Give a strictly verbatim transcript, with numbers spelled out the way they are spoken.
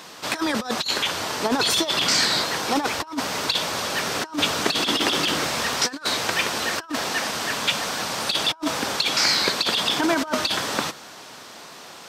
Come here, bud. Line up, sit. Line up, come. Come. Line up. Come. Come. Come here, bud.